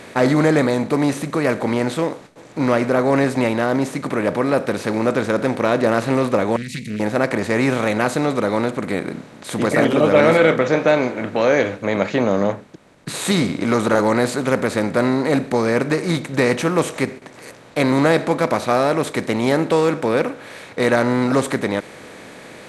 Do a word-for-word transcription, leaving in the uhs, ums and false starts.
hay un elemento místico y al comienzo no hay dragones ni hay nada místico, pero ya por la ter segunda, tercera temporada ya nacen los dragones y comienzan a crecer y renacen los dragones porque supuestamente los, los dragones... dragones representan el poder, me imagino, ¿no? Sí, los dragones representan el poder de, y de hecho los que en una época pasada los que tenían todo el poder eran los que tenían